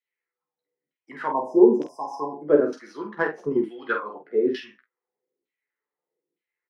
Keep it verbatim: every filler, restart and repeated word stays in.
Informationserfassung über das Gesundheitsniveau der Europäischen